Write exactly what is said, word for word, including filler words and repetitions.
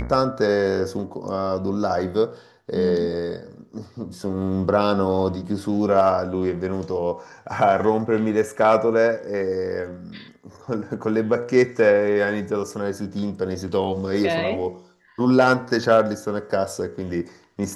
cantante su un, ad un live, Mm. eh, su un brano di chiusura, lui è venuto a rompermi le scatole e con, con le bacchette ha iniziato a suonare sui timpani, sui tom, e io Ok. suonavo rullante, Charleston e cassa e quindi mi